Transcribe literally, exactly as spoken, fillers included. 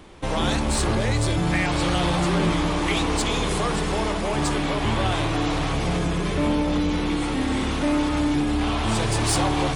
Bryant sprays and nails another three. eighteen first quarter points for Kobe Bryant. Sets himself up.